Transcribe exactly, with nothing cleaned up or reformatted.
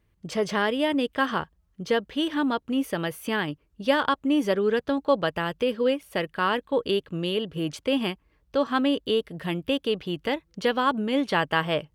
झझारिया ने कहा, जब भी हम अपनी समस्याएं या अपनी ज़रूरतों को बताते हुए सरकार को एक मेल भेजते हैं, तो हमें एक घंटे के भीतर जवाब मिल जाता है।